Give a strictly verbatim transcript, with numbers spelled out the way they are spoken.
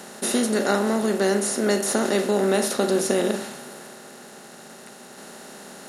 Fils de Armand Rubens, médecin et bourgmestre de Zele.